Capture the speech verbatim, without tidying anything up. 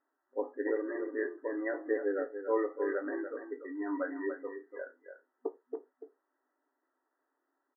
Posteriormente, Sonia se redactó los reglamentos que tenían validez oficial.